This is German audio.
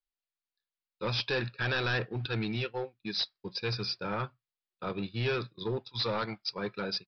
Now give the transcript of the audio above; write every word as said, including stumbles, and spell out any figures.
Das stellt keinerlei Unterminierung dieses Prozesses dar, da wir hier sozusagen zweigleisig